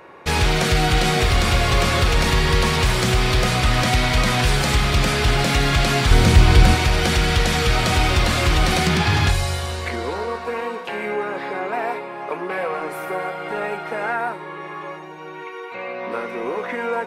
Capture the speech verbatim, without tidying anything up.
窓を開